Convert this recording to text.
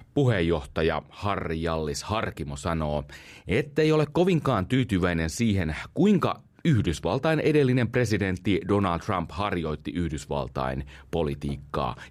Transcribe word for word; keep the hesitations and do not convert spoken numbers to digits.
Puheenjohtaja Harri Jallis-Harkimo sanoo, ettei ole kovinkaan tyytyväinen siihen, kuinka Yhdysvaltain edellinen presidentti Donald Trump harjoitti Yhdysvaltain politiikkaa